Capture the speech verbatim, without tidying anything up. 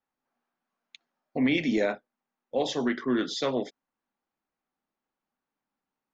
Homeida also recruited several